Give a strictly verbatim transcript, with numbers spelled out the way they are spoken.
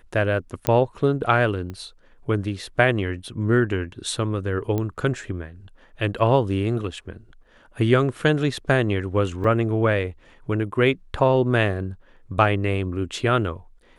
that at the Falkland Islands, when the Spaniards murdered some of their own countrymen, and all the Englishmen, a young friendly Spaniard was running away, when a great tall man, by name Luciano,